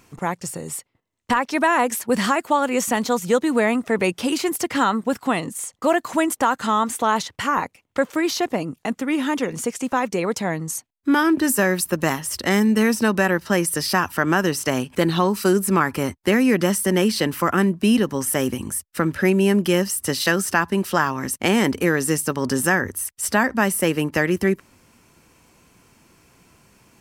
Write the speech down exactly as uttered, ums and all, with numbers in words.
practices. Pack your bags with high-quality essentials you'll be wearing for vacations to come with Quince. Go to quince.com slash pack for free shipping and three sixty-five day returns. Mom deserves the best, and there's no better place to shop for Mother's Day than Whole Foods Market. They're your destination for unbeatable savings, from premium gifts to show-stopping flowers and irresistible desserts. Start by saving thirty-three percent.